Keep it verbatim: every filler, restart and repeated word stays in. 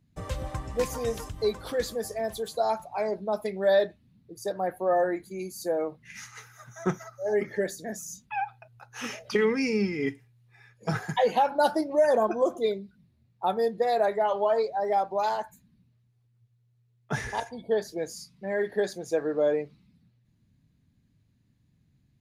This is a Christmas answer stock. I have nothing red except my Ferrari key, so Merry Christmas. To me. I have nothing red. I'm looking. I'm in bed. I got white. I got black. Happy Christmas. Merry Christmas, everybody.